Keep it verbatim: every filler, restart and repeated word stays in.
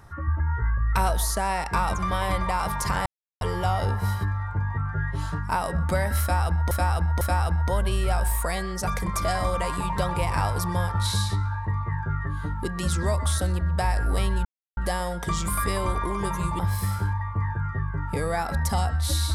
Outside, out of mind, out of time, out of love. Out of breath, out of, out of, out of body, out of friends. I can tell that you don't get out as much. With these rocks on your back, weighing you down, cause you feel all of you. You're out of touch.